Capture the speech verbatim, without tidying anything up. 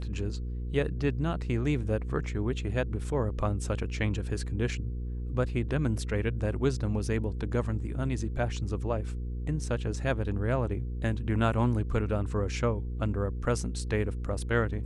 advantages, yet did not he leave that virtue which he had before upon such a change of his condition, but he demonstrated that wisdom was able to govern the uneasy passions of life, in such as have it in reality, and do not only put it on for a show, under a present state of prosperity.